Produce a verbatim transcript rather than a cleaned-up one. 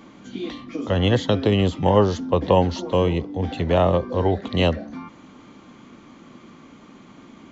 конечно ты не сможешь потому что у тебя рук нет